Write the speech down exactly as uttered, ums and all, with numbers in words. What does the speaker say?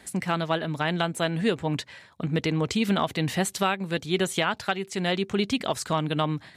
Karneval im Rheinland seinen Höhepunkt. Und mit den Motiven auf den Festwagen wird jedes Jahr traditionell die Politik aufs Korn genommen.